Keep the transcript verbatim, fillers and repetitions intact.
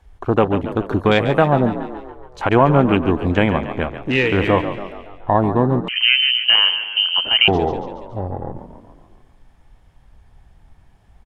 그러다 보니까 그거에 해당하는 자료 화면들도 굉장히 많고요. 예, 그래서 예. 아 이거는 뭐, 어,